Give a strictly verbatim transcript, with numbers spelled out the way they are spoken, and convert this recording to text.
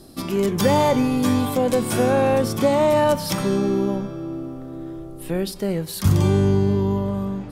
Get ready for the first day of school. First day of school.